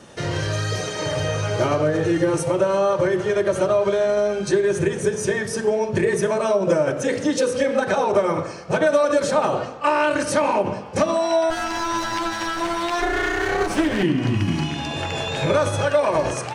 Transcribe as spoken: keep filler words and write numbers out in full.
Дамы и господа, поединок остановлен через тридцать семь секунд третьего раунда. Техническим нокаутом победу одержал Артем Торфи. Красногорск.